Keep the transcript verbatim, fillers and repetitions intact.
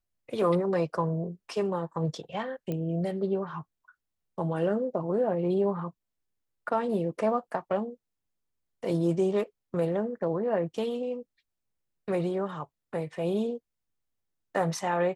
Ví dụ như mày còn khi mà còn trẻ thì nên đi du học, còn mà lớn tuổi rồi đi du học có nhiều cái bất cập lắm. Tại vì đi mày lớn tuổi rồi cái mày đi du học mày phải làm sao để